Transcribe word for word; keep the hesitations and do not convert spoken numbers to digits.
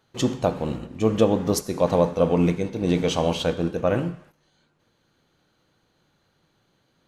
চুপ থাকুন। জোর জবরদস্তি কথাবার্তা বললে কিন্তু নিজেকে সমস্যায় ফেলতে পারেন।